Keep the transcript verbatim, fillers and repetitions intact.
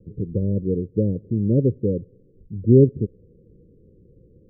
to God what is God's. He never said, give to